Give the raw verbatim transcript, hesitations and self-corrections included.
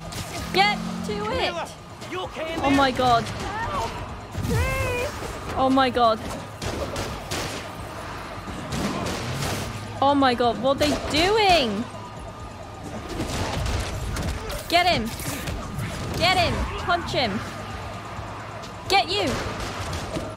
Get to it! Oh my god. Oh my god. Oh my god, what are they doing? Get him! Get him! Punch him! Get you!